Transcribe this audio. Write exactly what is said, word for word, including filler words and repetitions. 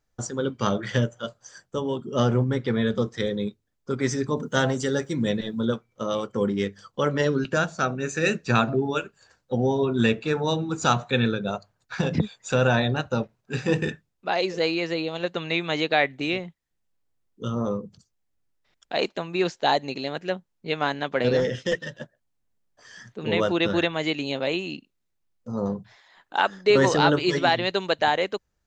से मतलब भाग गया था। तो वो रूम में कैमरे तो थे नहीं, तो किसी को पता नहीं चला कि मैंने मतलब अ, तोड़ी है। और मैं उल्टा सामने से झाड़ू और वो लेके वो साफ करने लगा। सर आए ना तब। भाई सही है सही है, मतलब तुमने भी मजे काट दिए। हाँ। भाई तुम भी उस्ताद निकले, मतलब ये मानना अरे। पड़ेगा। वो तुमने भी बात पूरे तो है। पूरे मजे लिए हैं भाई। हाँ। अब तो देखो, ऐसे अब मतलब इस कोई। बारे में तुम बता रहे तो